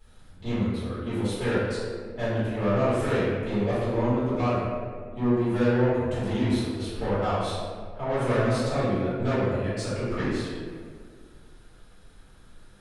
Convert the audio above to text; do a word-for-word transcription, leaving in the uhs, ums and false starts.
demons or evil spirits, and if you are not afraid of being left alone with the body, you will be very welcome to the use of this poor house. However, I must tell you that nobody except a priest